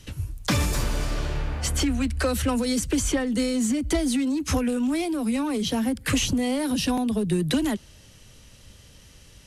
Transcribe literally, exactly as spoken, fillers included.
Steve Witkoff, l'envoyé spécial des États-Unis pour le Moyen-Orient, et Jared Kushner, gendre de Donald